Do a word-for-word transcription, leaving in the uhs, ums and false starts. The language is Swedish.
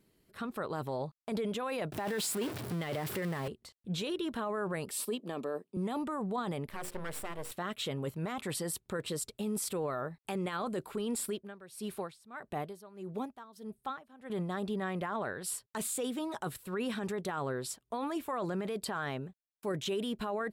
comfort level, and enjoy a better sleep night after night. J D Power ranks Sleep Number number one in customer satisfaction with mattresses purchased in-store. And now the Queen Sleep Number C four Smart Bed is only one thousand five hundred ninety-nine dollars, a saving of three hundred dollars, only for a limited time. For J D Power